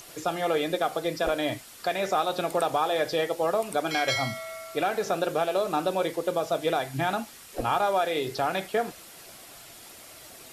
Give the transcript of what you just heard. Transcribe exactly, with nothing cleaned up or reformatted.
ఈ సమయంలో ఎందుకు అప్పగించారనే కనీస ఆలోచన కూడా బాలయ్య చేయకపోవడం గమనార్హం. ఇలాంటి సందర్భాలలో నందమూరి కుటుంబ సభ్యుల అజ్ఞానం, నారావారి చాణక్యం